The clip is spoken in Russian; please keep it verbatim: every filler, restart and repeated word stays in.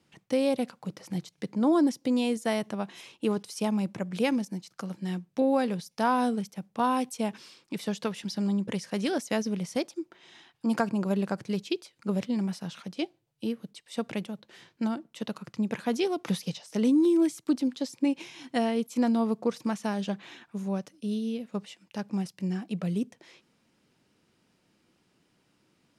артерия, какое-то, значит, пятно на спине из-за этого. И вот все мои проблемы, значит, головная боль, усталость, апатия и все, что, в общем, со мной не происходило, связывали с этим. Никак не говорили, как это лечить. Говорили, на массаж ходи, и вот типа все пройдет. Но что-то как-то не проходило. Плюс я часто ленилась, будем честны, э, идти на новый курс массажа. Вот. И, в общем, так моя спина и болит.